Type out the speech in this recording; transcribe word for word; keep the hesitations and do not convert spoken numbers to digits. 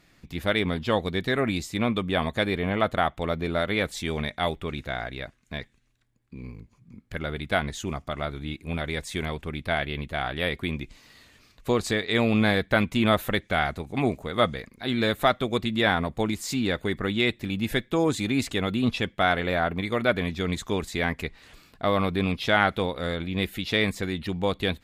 Ti faremo il gioco dei terroristi, non dobbiamo cadere nella trappola della reazione autoritaria. Eh, per la verità nessuno ha parlato di una reazione autoritaria in Italia e quindi forse è un tantino affrettato. Comunque, vabbè, il Fatto Quotidiano, polizia, quei proiettili difettosi rischiano di inceppare le armi. Ricordate nei giorni scorsi anche avevano denunciato eh, l'inefficienza dei giubbotti